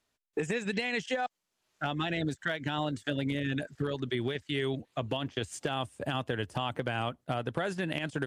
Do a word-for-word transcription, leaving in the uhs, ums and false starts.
This is the Dana Show. Uh, my name is Craig Collins, filling in. Thrilled to be with you. A bunch of stuff out there to talk about. Uh, the president answered a